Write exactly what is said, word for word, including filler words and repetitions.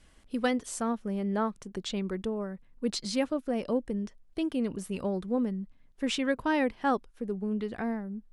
He went softly and knocked at the chamber door, which Giroflée opened, thinking it was the old woman, for she required help for the wounded arm.